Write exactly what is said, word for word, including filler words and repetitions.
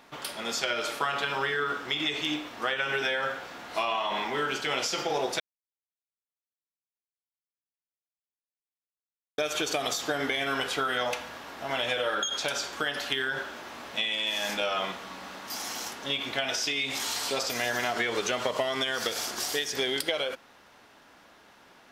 And this has front and rear media heat right under there. Um, we were just doing a simple little test. That's just on a scrim banner material. I'm going to hit our test print here, and, um, and you can kind of see, Justin may or may not be able to jump up on there, but basically we've got a